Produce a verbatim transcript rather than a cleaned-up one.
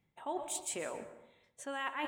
hoped to, so that I